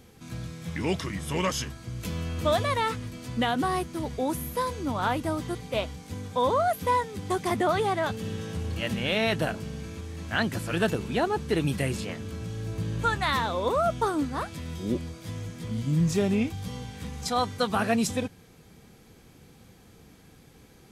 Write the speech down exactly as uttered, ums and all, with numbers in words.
よくいそうだし。ほなら名前とおっさんの間を取って王さんとかどうやろ。いやねえだろ。なんかそれだと敬ってるみたいじゃん。ほなオーポンは？お、いいんじゃね？ちょっとバカにしてる。